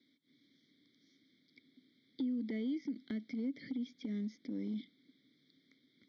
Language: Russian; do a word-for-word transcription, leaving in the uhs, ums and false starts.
Иудаизм — ответ христианству.